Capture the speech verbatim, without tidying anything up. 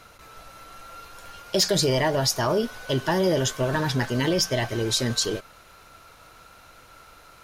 Es considerado hasta hoy el padre de los programas matinales de la televisión chilena.